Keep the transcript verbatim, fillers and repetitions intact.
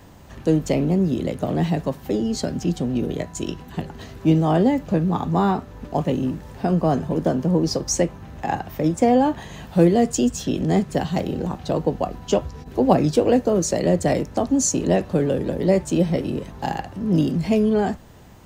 對鄭欣宜嚟講咧係一個非常之重要嘅日子，係啦。原來咧佢媽媽，我哋香港人好多人都好熟悉誒、呃、肥姐啦。佢咧之前咧就係、是、立咗個遺囑，個遺囑咧嗰度寫咧就係、是、當時咧佢女女咧只係誒、呃、年輕啦。